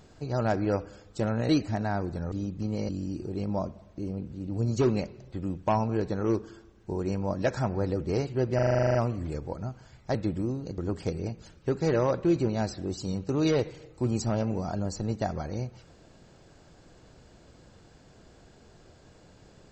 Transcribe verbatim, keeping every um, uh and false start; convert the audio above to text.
ရောက်လာပြီးတော့ကျွန်တော်လည်းအဲ့ဒီခန္ဓာကိုကျွန်တော်ဒီပြီးနေဒီဟိုရင်းပေါ့ဒီဝင်းကြီးကျုပ်နဲ့အတူတူပေါင်းပြီးတော့ကျွန်တော်တို့ဟိုရင်းပေါ့လက်ခံပွဲလုပ်တယ်လွှဲပြောင်းယူတယ်ပေါ့နော်အတူတူလုပ်ခဲ့တယ်လုပ်ခဲ့တော့အတွေ့အကြုံရဆိုလို့ရှိရင်သူတို့ရဲ့ကိုကြီးဆောင်ရွက်မှုကအလွန်စနစ်ကြပါတယ်